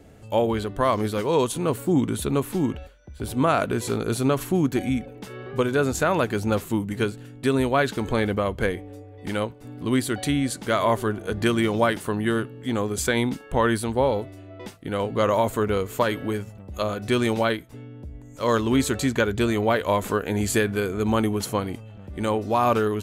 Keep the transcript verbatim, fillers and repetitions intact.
always a problem. He's like, oh, it's enough food. It's enough food. It's mad. It's, a, it's enough food to eat. But it doesn't sound like it's enough food because Dillian Whyte's complaining about pay. You know, Luis Ortiz got offered a Dillian Whyte from your, you know, the same parties involved. You know, got an offer to fight with uh, Dillian Whyte, or Luis Ortiz got a Dillian Whyte offer, and he said the, the money was funny. You know, Wilder was